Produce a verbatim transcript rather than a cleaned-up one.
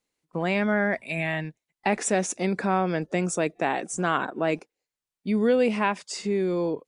glamour and excess income and things like that. It's not. Like, you really have to